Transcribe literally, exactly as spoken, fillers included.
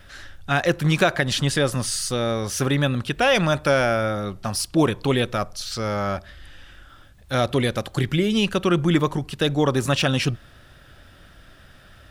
Это никак, конечно, не связано с современным Китаем, это там спорят, то ли это от, то ли это от укреплений, которые были вокруг Китай-города изначально еще